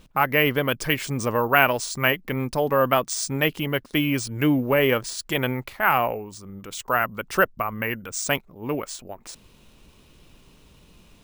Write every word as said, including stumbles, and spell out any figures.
I gave imitations of a rattlesnake and told her about Snaky McPhee's new way of skinning cows and described the trip I made to Saint Louis once.